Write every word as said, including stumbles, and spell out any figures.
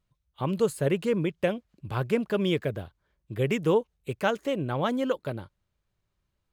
ᱟᱢ ᱫᱚ ᱥᱟᱹᱨᱤᱜᱮ ᱢᱤᱫᱴᱟᱝ ᱵᱷᱟᱜᱮᱢ ᱠᱟᱹᱢᱤᱭᱟᱠᱟᱫᱟ ᱾ ᱜᱟᱹᱰᱤ ᱫᱚ ᱮᱠᱟᱞᱛᱮ ᱱᱟᱣᱟ ᱧᱮᱞᱚᱜ ᱠᱟᱱᱟ ᱾